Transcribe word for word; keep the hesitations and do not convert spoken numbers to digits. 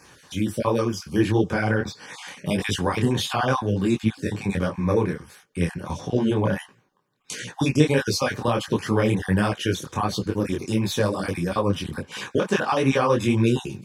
He follows visual patterns, and his writing style will leave you thinking about motive in a whole new way. We dig into the psychological terrain here, not just the possibility of incel ideology, but what did ideology mean